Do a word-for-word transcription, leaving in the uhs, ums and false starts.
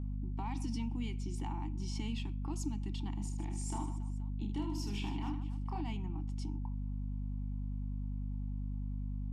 Bardzo dziękuję Ci za dzisiejsze kosmetyczne espresso i do usłyszenia w kolejnym odcinku.